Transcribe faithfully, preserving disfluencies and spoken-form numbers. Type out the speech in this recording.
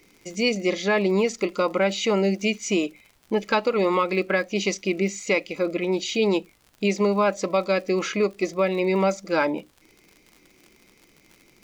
Здесь держали несколько обращенных детей, над которыми могли практически без всяких ограничений измываться богатые ушлепки с больными мозгами.